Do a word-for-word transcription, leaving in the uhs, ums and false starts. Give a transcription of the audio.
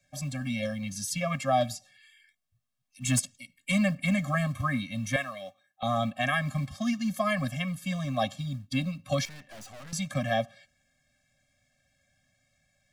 some dirty air. He needs to see how it drives just in a, in a Grand Prix in general. Um, and I'm completely fine with him feeling like he didn't push it as hard as he could have.